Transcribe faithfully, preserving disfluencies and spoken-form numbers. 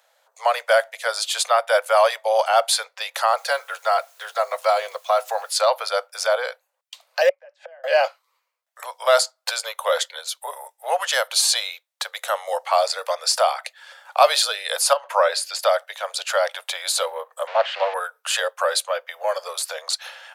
money back because it's just not that valuable. Absent the content, there's not there's not enough value in the platform itself. Is that is that it? I think that's fair. Yeah. Last Disney question is: what would you have to see to become more positive on the stock? Obviously, at some price, the stock becomes attractive to you, so a, a much lower share price might be one of those things.